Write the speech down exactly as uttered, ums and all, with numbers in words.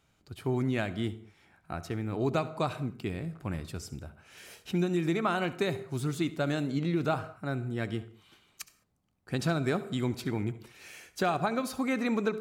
또 좋은 이야기, 아, 재미있는 오답과 함께 보내주셨습니다. 힘든 일들이 많을 때 웃을 수 있다면 인류다 하는 이야기 괜찮은데요? 이공칠공님. 자, 방금 소개해드린 분들